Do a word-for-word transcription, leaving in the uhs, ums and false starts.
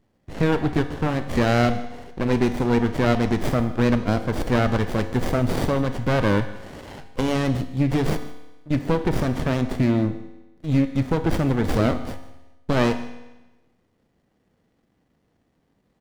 Pair it with your current job, or maybe it's a later job, maybe it's some random office job, but it's like, this sounds so much better, and you just, you focus on trying to, you, you focus on the result, but